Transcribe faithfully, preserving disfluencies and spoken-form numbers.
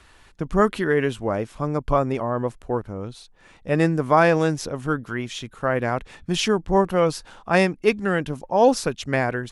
The procurator's wife hung upon the arm of Porthos, and in the violence of her grief she cried out, "Monsieur Porthos, I am ignorant of all such matters.